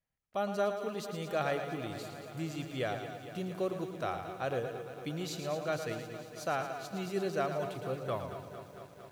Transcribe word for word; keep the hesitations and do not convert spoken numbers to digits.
पान्जाब पुलिसनि गाहाय पुलिस डिजिपिआ दिनकर गुप्ता आरो बिनि सिङाव गासै सा स्निजि रोजा मावथिफोर दं।